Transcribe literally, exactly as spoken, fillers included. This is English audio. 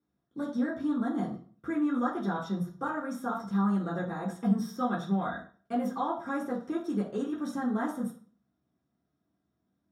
like European linen, premium luggage options, buttery soft Italian leather bags, and so much more. And is all priced at fifty to eighty percent less than